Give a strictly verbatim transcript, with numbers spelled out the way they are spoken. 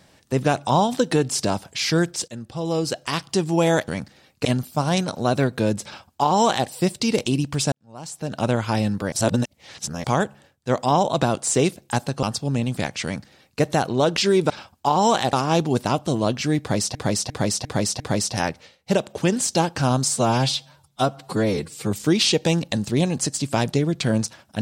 They've got all the good stuff, shirts and polos, activewear, and fine leather goods, all at fifty to eighty percent less than other high-end brands. And the part, they're all about safe, ethical, responsible manufacturing. Get that luxury vibe, all at vibe without the luxury price tag, price tag, price tag, price tag, price tag. Hit up quince.com slash upgrade for free shipping and three sixty-five day returns on